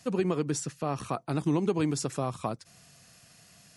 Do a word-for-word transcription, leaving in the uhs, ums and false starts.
מדברים הרי בשפה אחת, אנחנו לא מדברים בשפה אחת.